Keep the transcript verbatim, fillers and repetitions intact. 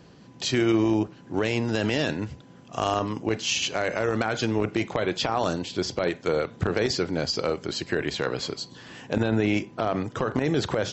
to rein them in, um, which I, I imagine would be quite a challenge despite the pervasiveness of the security services. And then the um, Cork Maima's question